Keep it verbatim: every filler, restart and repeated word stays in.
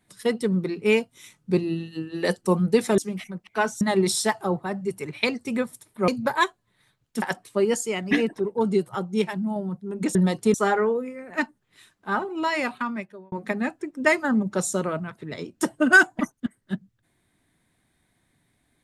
ختم بالايه بالتنظيفه متكسره للشقه وهدت الحيل، تيجي في بقى تفيصي يعني ايه ترقدي تقضيها نوم المتين صاروا اه الله يرحمك وكانت دايما مكسرانا في العيد.